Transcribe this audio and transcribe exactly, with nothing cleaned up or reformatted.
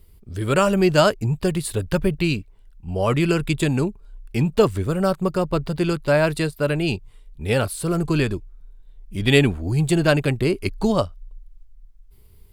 వివరాల మీద ఇంతటి శ్రద్ధ పెట్టి, మాడ్యులర్ కిచెన్ను ఇంత వివరణాత్మక పద్ధతిలో తయారు చేస్తారని నేనస్సలు అనుకోలేదు. ఇది నేను ఊహించిన దానికంటే ఎక్కువ!